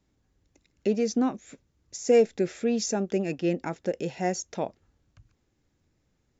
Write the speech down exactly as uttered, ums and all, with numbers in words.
It is not f- safe to freeze something again after it has thawed.